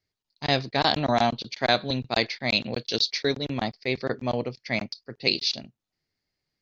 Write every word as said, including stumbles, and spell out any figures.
I have gotten around to travelling by train, which is truly my favourite mode of transportation.